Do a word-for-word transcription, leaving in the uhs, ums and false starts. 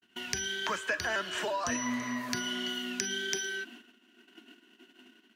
Questo è M cinque.